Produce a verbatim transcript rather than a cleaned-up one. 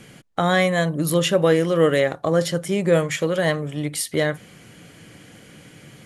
Aynen Zoş'a bayılır oraya. Alaçatı'yı görmüş olur hem lüks bir yer.